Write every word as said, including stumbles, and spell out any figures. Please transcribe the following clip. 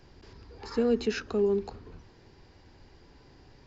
сделай тише колонку